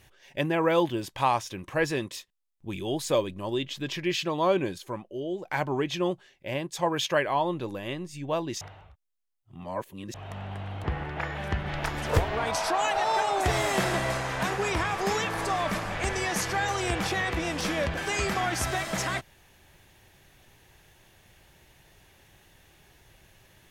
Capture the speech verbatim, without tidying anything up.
and their elders past and present. We also acknowledge the traditional owners from all Aboriginal and Torres Strait Islander lands you are listening. Morphing into long range try that goes in, and we have liftoff in the Australian Championship, the most spectacular.